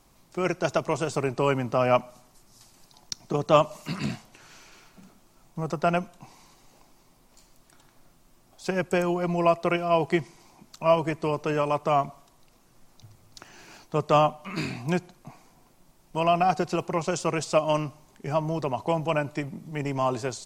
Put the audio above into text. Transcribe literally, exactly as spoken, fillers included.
pyörittää sitä prosessorin toimintaa. Ja, tuota, tänne C P U-emulaattori auki, auki tuota, ja lataa. Tuota, nyt me ollaan nähty, että sillä prosessorissa on ihan muutama komponentti minimaalisesti,